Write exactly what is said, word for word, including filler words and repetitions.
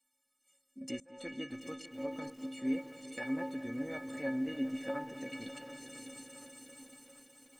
Des ateliers de poterie reconstitués permettent de mieux appréhender les différentes techniques.